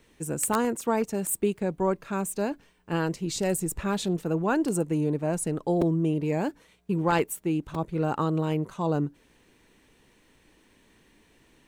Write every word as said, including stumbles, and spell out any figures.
He's a science writer, speaker, broadcaster, and he shares his passion for the wonders of the universe in all media. He writes the popular online column